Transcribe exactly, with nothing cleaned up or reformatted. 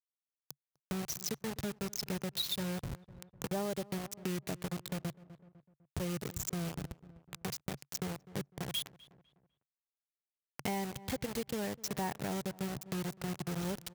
superimposed together to show the relative wind speed that the wind turbine blade is seeing with respect to its motion. And perpendicular to that relative wind speed is going to be the lift